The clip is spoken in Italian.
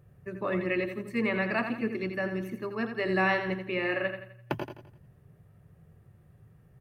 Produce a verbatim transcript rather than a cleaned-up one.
Svolgere le funzioni anagrafiche utilizzando il sito web dell'A N P R.